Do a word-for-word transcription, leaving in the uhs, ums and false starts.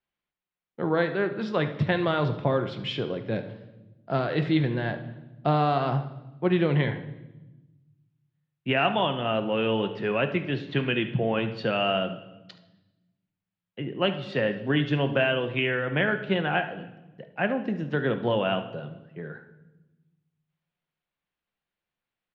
Right, they're this is like ten miles apart or some shit like that, uh, if even that. Uh, what are you doing here? Yeah, I'm on uh, Loyola too. I think there's too many points. Uh, eh, like you said, regional battle here. American, I I don't think that they're going to blow out them here.